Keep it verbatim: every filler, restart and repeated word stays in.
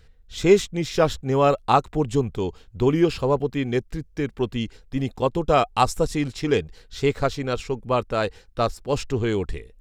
শেষ নিঃশ্বাস নেওয়ার আগ পর্যন্ত দলীয় সভাপতির নেতৃত্বের প্রতি তিনি কতটা আস্থাশীল ছিলেন শেখ হাসিনার শোকবার্তায় তা স্পষ্ট হয়ে ওঠে